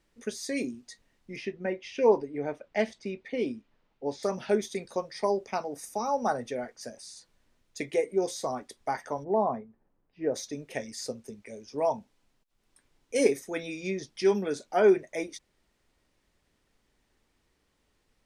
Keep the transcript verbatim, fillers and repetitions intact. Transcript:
proceed, you should make sure that you have F T P or some hosting control panel file manager access to get your site back online, just in case something goes wrong. If, when you use Joomla's own H T T P